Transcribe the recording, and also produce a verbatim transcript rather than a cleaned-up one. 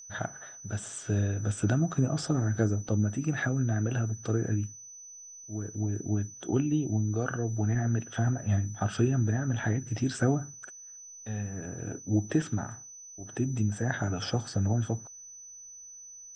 حق. بس بس ده ممكن يأثر على كذا، طب ما تيجي نحاول نعملها بالطريقة دي، و و وتقول لي ونجرب ونعمل، فاهمة؟ يعني حرفيا بنعمل حاجات كتير سوا. آه وبتسمع وبتدي مساحة للشخص ان هو يفكر.